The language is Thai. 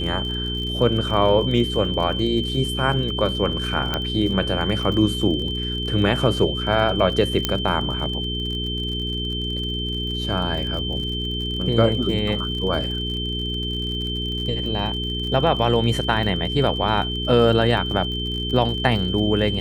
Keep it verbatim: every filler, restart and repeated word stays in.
เงี้ยคนเขามีส่วนบอดี้ที่สั้นกว่าส่วนขาพี่มันจะทำให้เขาดูสูงถึงแม้เขาสูงแค่ร้อยเจ็ดสิบก็ตามอะครับผมใช่ครับผมมันก็โอเคอยู่ตรงนั้นด้วยเก็ตละแล้วแบบวาโลมีสไตล์ไหนไหมที่แบบว่าเออเราอยากแบบลองแต่งดูอะไรเงี้ย